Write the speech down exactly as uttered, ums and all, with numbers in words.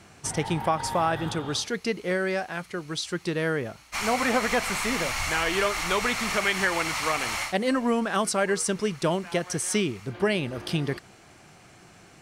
It's taking Fox five into restricted area after restricted area. Nobody ever gets to see this. No, you don't. Nobody can come in here when it's running. And in a room outsiders simply don't get to see, the brain of Kingda.